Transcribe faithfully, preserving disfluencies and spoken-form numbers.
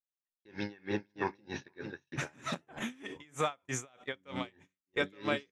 E a minha mente não tinha essa capacidade. Exato, exato, eu também. E, Eu e aí, também.